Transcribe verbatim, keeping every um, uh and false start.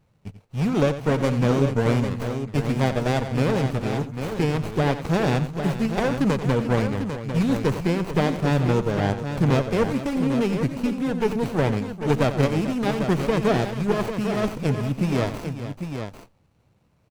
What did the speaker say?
You let Fred no-brainer. If you have a lot of mailing to do, Stamps dot com is the ultimate no-brainer. Use the Stamps dot com mobile app to know everything you need to keep your business running with up to eighty-nine percent off U S P S and U P S.